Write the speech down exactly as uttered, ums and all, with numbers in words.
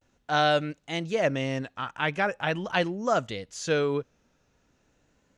Um, and yeah, man, I, I got it. I, I loved it. So